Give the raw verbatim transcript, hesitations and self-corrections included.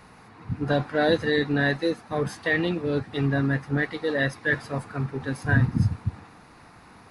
The prize recognizes outstanding work in the mathematical aspects of computer science.